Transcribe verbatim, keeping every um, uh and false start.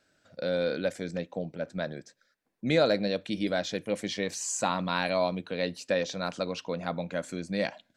lefőzni egy komplett menüt. Mi a legnagyobb kihívás egy profi séf számára, amikor egy teljesen átlagos konyhában kell főznie?